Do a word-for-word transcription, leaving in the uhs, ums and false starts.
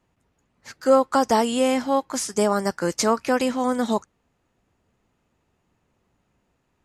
福岡ダイエーホークスではなく長距離砲のホッケー